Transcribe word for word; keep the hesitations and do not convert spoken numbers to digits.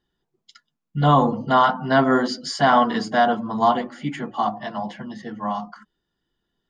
No, not Never's sound is that of melodic future pop and alternative rock.